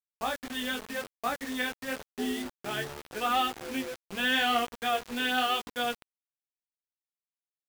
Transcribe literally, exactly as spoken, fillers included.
pagriezties, pagriezties tikai krāsni, neapgād, neapgād.